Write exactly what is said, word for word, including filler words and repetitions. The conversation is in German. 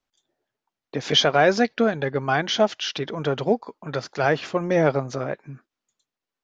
Der Fischereisektor in der Gemeinschaft steht unter Druck und das gleich von mehreren Seiten.